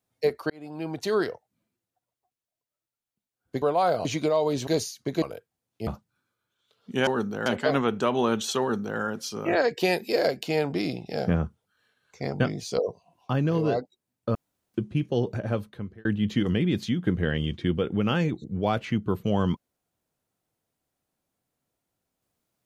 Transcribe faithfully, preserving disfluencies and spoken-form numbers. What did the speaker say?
at creating new material. You rely on because you could always because because on it. You know? Yeah, sword there, yeah, kind of a double-edged sword there. It's uh, yeah, it can yeah, it can be yeah, yeah. can now, be. So I know you know, that I, uh, the people have compared you to, or maybe it's you comparing you to, but when I watch you perform.